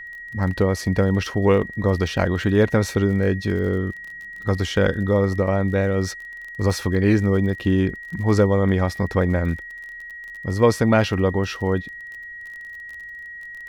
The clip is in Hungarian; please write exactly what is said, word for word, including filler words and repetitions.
nem tudom szinte, hogy most hol gazdaságos. Ugye értelmszerűen egy gazdaság, gazda ember az, az azt fogja nézni, hogy neki hozzá valami hasznot, vagy nem. Az valószínűleg másodlagos, hogy